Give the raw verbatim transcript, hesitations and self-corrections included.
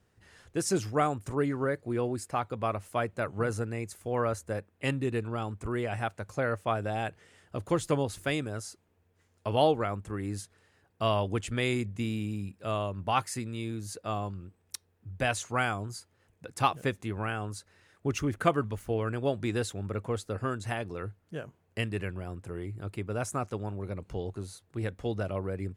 This is round three, Rick. We always talk about a fight that resonates for us that ended in round three. I have to clarify that. Of course, the most famous of all round threes, uh, which made the um, Boxing News um, best rounds, the top yes. fifty rounds, which we've covered before, and it won't be this one, but of course the Hearns-Hagler yeah. ended in round three. Okay, but that's not the one we're going to pull because we had pulled that already.